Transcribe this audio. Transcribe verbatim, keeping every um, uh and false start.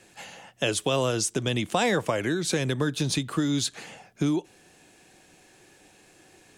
as well as the many firefighters and emergency crews who